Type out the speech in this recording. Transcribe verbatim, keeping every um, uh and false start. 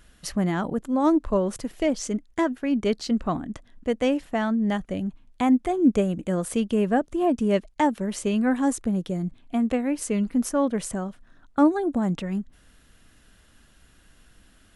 went out with long poles to fish in every ditch and pond, but they found nothing. And then Dame Ilse gave up the idea of ever seeing her husband again, and very soon consoled herself, only wondering